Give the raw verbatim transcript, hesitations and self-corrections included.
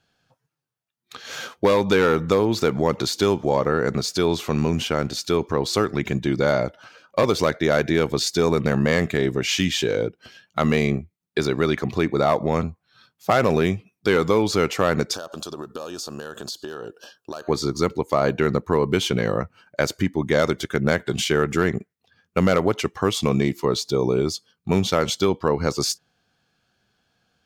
Well, there are those that want distilled water, and the stills from Moonshine Distill Pro certainly can do that. Others like the idea of a still in their man cave or she shed. I mean, is it really complete without one? Finally, there are those that are trying to tap into the rebellious American spirit, like was exemplified during the Prohibition era, as people gathered to connect and share a drink. No matter what your personal need for a still is, Moonshine Distill Pro has a